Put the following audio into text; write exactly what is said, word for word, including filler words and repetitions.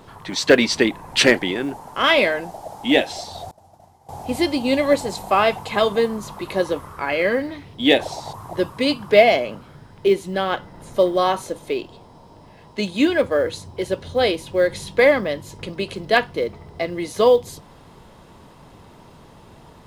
to steady state champion. Iron? Yes. He said the universe is five kelvins because of iron? Yes. The Big Bang is not philosophy. The universe is a place where experiments can be conducted and results